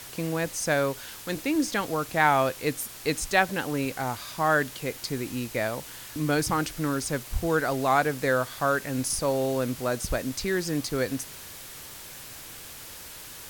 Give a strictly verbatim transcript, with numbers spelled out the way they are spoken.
working with. So when things don't work out, it's it's definitely a hard kick to the ego. Most entrepreneurs have poured a lot of their heart and soul and blood, sweat, and tears into it. And